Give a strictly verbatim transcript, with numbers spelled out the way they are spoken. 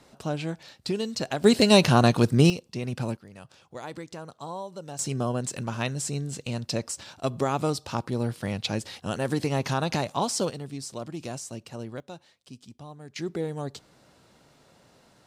pleasure, tune in to Everything Iconic with me, Danny Pellegrino, where I break down all the messy moments and behind-the-scenes antics of Bravo's popular franchise. And on Everything Iconic, I also interview celebrity guests like Kelly Ripa, Keke Palmer, Drew Barrymore,